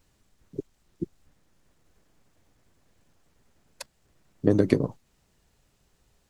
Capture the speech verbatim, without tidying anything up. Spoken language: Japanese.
めんだけど。